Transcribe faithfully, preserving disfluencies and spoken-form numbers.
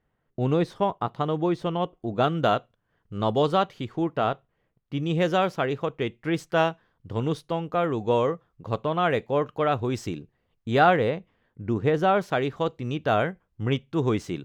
ঊনৈছশ আঠানব্বৈ চনত উগাণ্ডাত নৱজাত শিশুৰ তাত তিনি হাজাৰ চাৰিশ তেত্ৰিশটা ধনুষ্টংকাৰ ৰোগৰ ঘটনা ৰেকৰ্ড কৰা হৈছিল, ইয়াৰে দুহেজাৰ চাৰিশ তিনিটাৰ মৃত্যু হৈছিল।